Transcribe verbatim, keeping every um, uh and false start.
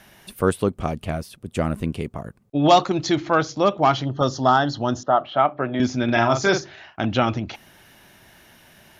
First Look podcast with Jonathan Capehart. Welcome to First Look, Washington Post Live's one-stop shop for news and analysis. I'm Jonathan Capehart.